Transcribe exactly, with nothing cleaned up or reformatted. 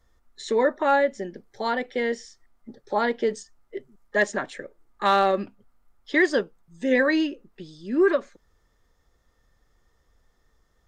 sauropods and Diplodocus and Diplodocids, it, that's not true. Um, here's a very beautiful